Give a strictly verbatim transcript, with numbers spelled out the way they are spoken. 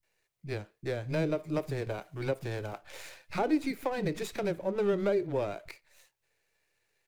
Yeah, yeah. No, love, love to hear that. We love to hear that. How did you find it? Just kind of on the remote work.